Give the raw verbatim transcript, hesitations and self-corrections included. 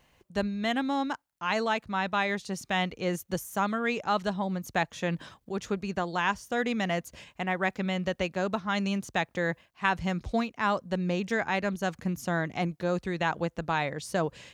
The minimum I like my buyers to spend is the summary of the home inspection, which would be the last thirty minutes. And I recommend that they go behind the inspector, have him point out the major items of concern and go through that with the buyers. So